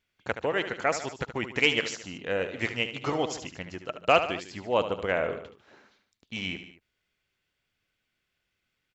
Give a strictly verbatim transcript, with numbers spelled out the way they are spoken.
который как раз вот такой тренерский, э, вернее, игротский кандидат, да, то есть его одобряют и